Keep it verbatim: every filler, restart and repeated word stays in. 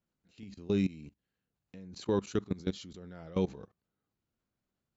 Keith Lee and Swerve Strickland's issues are not over.